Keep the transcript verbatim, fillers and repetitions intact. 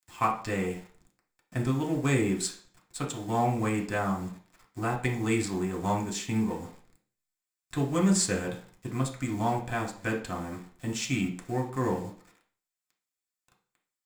hot day, and the little waves, such a long way down, lapping lazily along the shingle, till Wemyss said it must be long past bedtime, and she, poor girl,